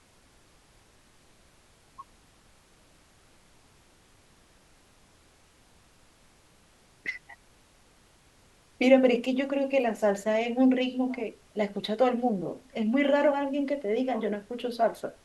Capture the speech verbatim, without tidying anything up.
Mira, pero es que yo creo que la salsa es un ritmo que la escucha todo el mundo. Es muy raro alguien que te diga, yo no escucho salsa.